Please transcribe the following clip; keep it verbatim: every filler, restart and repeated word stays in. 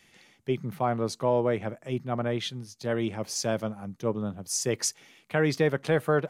Beaten finalist Galway have eight nominations, Derry have seven and Dublin have six. Kerry's David Clifford